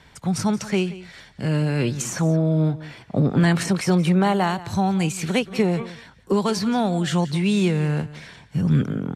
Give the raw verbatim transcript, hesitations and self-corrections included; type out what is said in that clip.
concentrés. Euh, ils sont, on a l'impression qu'ils ont du mal à apprendre. Et c'est vrai que, heureusement, aujourd'hui, euh, on,